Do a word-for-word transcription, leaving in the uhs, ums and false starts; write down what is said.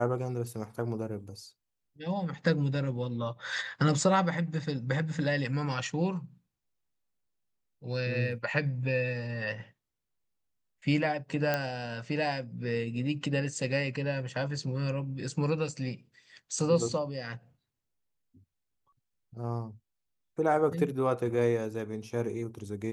لعبة جامدة بس محتاج مدرب بس. هو محتاج مدرب والله. انا بصراحه بحب في بحب في الاهلي امام عاشور، مم. وبحب آه، في لاعب كده، في لاعب جديد كده لسه جاي كده، مش عارف اسمه ايه يا رب، اسمه رضا سليم، بس ده بس الصعب يعني. اه، في لعيبة كتير دلوقتي جاية زي بن شرقي وتريزيجيه